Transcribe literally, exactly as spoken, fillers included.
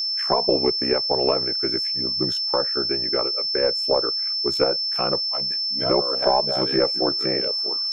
trouble with the F one eleven because if you lose pressure, then you got a, a bad flutter. Was that kind of I never no problems with the F fourteen?